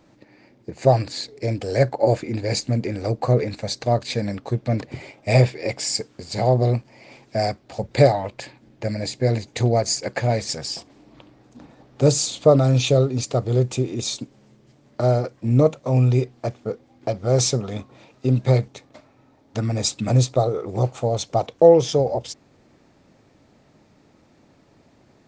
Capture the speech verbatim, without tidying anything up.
The funds and lack of investment in local infrastructure and equipment have exacerbated uh, propelled the municipality towards a crisis. This financial instability is uh, not only adver adversely impact the municipal workforce, but also